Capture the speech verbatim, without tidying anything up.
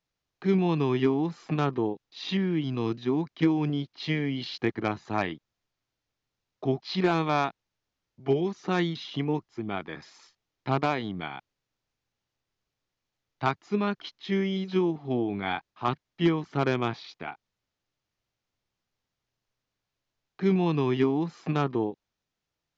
雲の様子など周囲の状況に注意してください。こちらは防災下妻です。ただいま竜巻注意情報が発表されました。雲の様子など